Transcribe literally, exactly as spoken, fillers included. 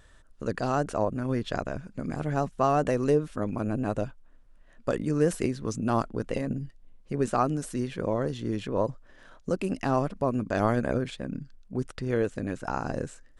For the gods all know each other, no matter how far they live from one another. But Ulysses was not within. He was on the seashore as usual, looking out upon the barren ocean, with tears in his eyes.